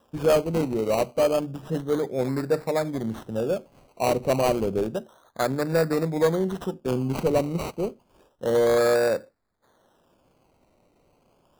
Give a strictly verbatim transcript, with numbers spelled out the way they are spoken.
icabını ediyordu. Hatta ben bir kez böyle on birde falan girmiştim eve. Arka mahalledeydim. Annemler beni bulamayınca çok endişelenmişti. Ee,